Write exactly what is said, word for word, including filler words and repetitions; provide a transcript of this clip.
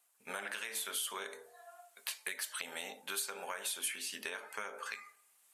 Malgré ce souhait exprimé, deux samouraïs se suicidèrent peu après.